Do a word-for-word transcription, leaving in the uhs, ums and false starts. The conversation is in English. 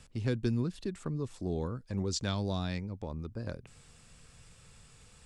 He had been lifted from the floor and was now lying upon the bed.